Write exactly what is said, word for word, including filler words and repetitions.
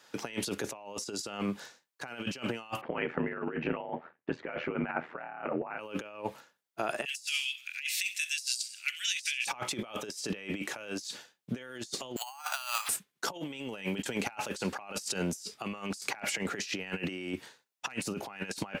the claims of Catholicism, kind of a jumping off point from your original discussion with Matt Fradd a while ago. Uh, and so I think that this is, I'm really excited to talk to you about this today because there's a lot of commingling between Catholics and Protestants amongst Capturing Christianity, Pints with Aquinas, my